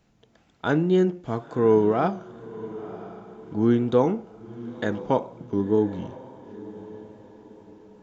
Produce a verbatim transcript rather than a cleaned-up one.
Onion Pakora Gyudon and Pork Bulgogi